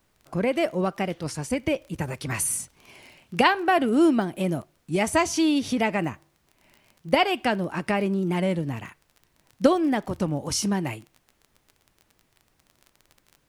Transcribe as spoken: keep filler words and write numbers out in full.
これでお別れとさせていただきます。頑張るウーマンへの優しいひらがな。誰かの明かりになれるなら、どんなことも惜しまない。